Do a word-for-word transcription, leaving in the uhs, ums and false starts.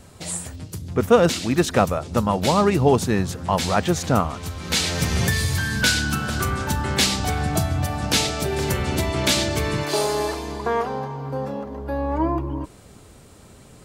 But first, we discover the Marwari horses of Rajasthan.